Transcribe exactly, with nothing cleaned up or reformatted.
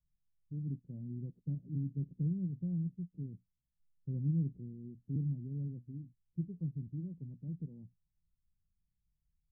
Kubricka, y lo que, ta- y lo que también me gustaba mucho es que, por lo mismo de que fui el mayor o algo así, sí fui consentido como tal, pero